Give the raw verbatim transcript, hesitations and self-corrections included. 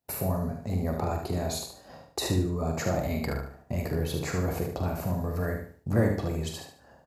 platform in your podcast to uh, try Anchor. Anchor is a terrific platform. We're very, very pleased